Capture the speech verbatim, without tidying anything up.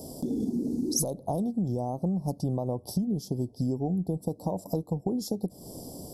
Seit einigen Jahren hat die mallorquinische Regierung den Verkauf alkoholischer Getränke